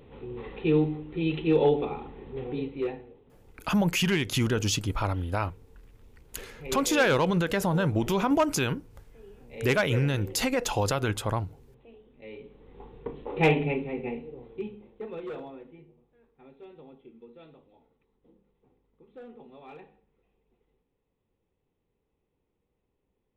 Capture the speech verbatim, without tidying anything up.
Q, P Q over B C S. 한번 귀를 기울여 주시기 바랍니다. 청취자 여러분들께서는 모두 한 번쯤 내가 읽는 책의 저자들처럼